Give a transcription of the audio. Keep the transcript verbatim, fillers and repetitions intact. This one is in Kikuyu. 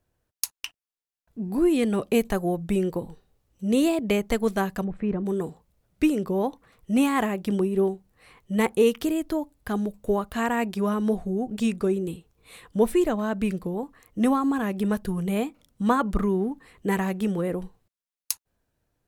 Ngui ĩno ĩtagwo Bingo. Nĩ yendete gũthaka mũbira mũno. Bingo nĩ ya rangi mũirũ na ĩkĩrĩtwo kamũkwa ka rangi wa mũhu ngingo-inĩ. Mũbira wa Bingo nĩ wa marangi matune, ma blue na rangi mwerũ.